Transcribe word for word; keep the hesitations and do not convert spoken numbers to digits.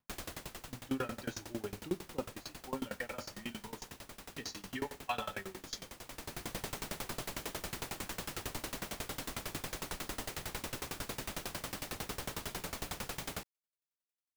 Durante su juventud participó en la Guerra Civil Rusa, que siguió a la Revolución.